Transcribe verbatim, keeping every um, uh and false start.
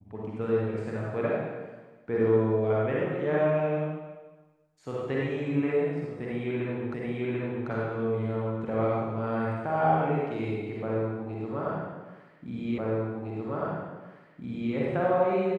un poquito de inversión afuera, pero al menos ya sostenible, sostenible, sostenible, buscando ya un trabajo más estable, que, que pague un poquito más, y pague un poquito más. Y he estado ahí